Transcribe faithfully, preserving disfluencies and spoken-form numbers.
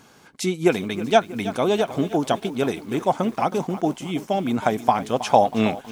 自二零零一年九一一恐怖襲擊以嚟，美國響打擊恐怖主義方面係犯咗錯誤。